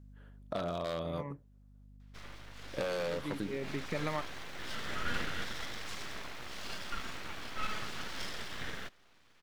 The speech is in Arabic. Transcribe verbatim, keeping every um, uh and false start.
آه آه خطيب بيتكلم عن